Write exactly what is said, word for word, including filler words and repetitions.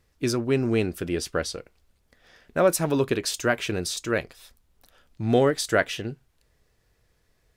is a win-win for the espresso. Now let's have a look at extraction and strength. More extraction